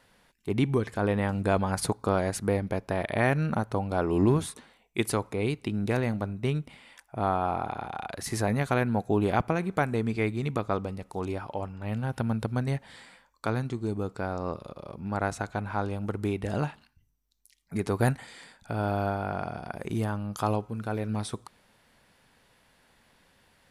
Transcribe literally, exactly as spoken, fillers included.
Jadi buat kalian yang nggak masuk ke S B M P T N atau nggak lulus, it's okay, tinggal yang penting uh, sisanya kalian mau kuliah. Apalagi pandemi kayak gini bakal banyak kuliah online lah teman-teman ya. Kalian juga bakal uh, merasakan hal yang berbeda lah, gitu kan. Uh, yang kalaupun kalian masuk